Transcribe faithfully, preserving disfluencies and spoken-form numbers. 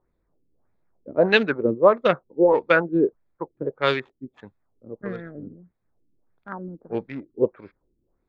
Annem de biraz var da o bence çok böyle kahve içtiği için ben o kadar içmiyorum. Hımm. Anladım. O bir oturuşta.